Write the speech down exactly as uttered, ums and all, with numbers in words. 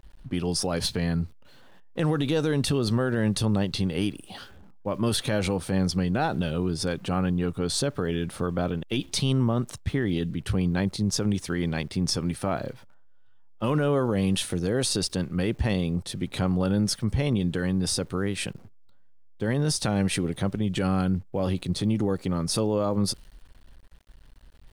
Beetle's lifespan, and were together until his murder until nineteen eighty. What most casual fans may not know is that John and Yoko separated for about an eighteen-month period between nineteen seventy-three and nineteen seventy-five. Ono arranged for their assistant, May Pang, to become Lennon's companion during this separation. During this time, she would accompany John while he continued working on solo albums.